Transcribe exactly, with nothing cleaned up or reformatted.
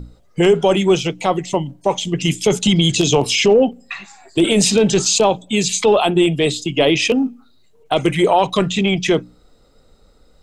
Her body was recovered from approximately fifty meters offshore. The incident itself is still under investigation, uh, but we are continuing to